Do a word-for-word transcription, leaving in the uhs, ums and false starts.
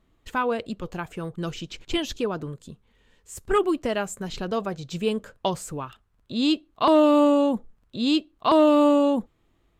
trwałe i potrafią nosić ciężkie ładunki. Spróbuj teraz naśladować dźwięk osła. I o, i o.